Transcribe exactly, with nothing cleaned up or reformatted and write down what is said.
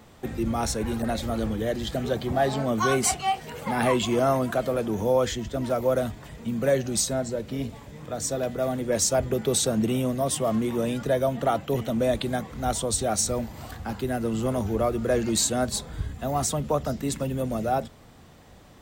De massa de Internacional das Mulheres, estamos aqui mais uma vez na região, em Catolé do Rocha. Estamos agora em Brejo dos Santos aqui para celebrar o aniversário do doutor Sandrinho, nosso amigo aí, entregar um trator também aqui na, na associação, aqui na zona rural de Brejo dos Santos. É uma ação importantíssima do meu mandato.